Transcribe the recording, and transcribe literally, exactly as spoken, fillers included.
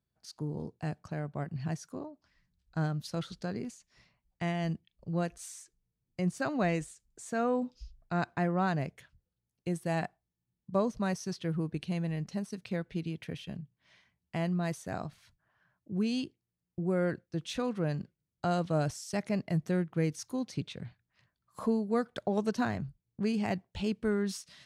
school at Clara Barton High School, um, social studies. And what's in some ways so uh, ironic is that both my sister, who became an intensive care pediatrician, and myself, we were the children of a second and third grade school teacher who worked all the time. We had papers